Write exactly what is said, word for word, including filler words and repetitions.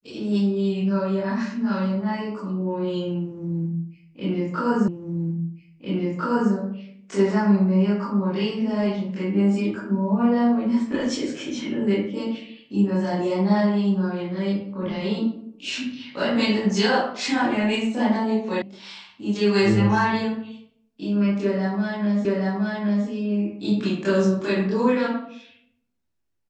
y no había, no había nadie como en, en el coso, en el coso. Entonces a mí me dio como risa y yo empecé a decir como hola, buenas noches, que yo no sé qué, y no salía nadie y no había nadie por ahí, o al menos yo no había visto a nadie por ahí. Y llegó ese Dios. Mario y metió la mano, metió la mano así y pitó súper duro